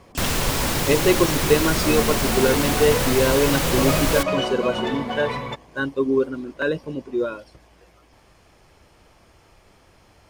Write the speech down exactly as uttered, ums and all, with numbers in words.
Este ecosistema ha sido particularmente descuidado en las políticas conservacionistas tanto gubernamentales como privadas.